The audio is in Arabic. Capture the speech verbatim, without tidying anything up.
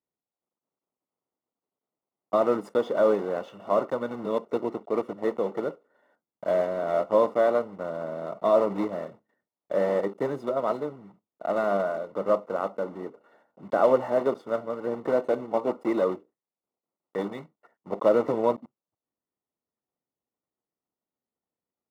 الحوار ده سفاش قوي عشان الحوار كمان ان هو بتخبط الكرة في الحيطة وكده. آه فهو فعلا آه اقرب ليها يعني. آه التنس بقى يا معلم، انا جربت لعبت قبل كده. انت اول حاجة بسم الله الرحمن الرحيم كده هتعمل مضرب تقيل قوي، فاهمني؟ مقارنة بمضرب.